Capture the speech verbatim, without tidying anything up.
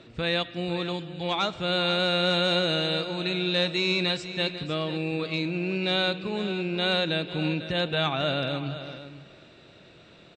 فيقول الضعفاء للذين استكبروا إنا كنا لكم تبعا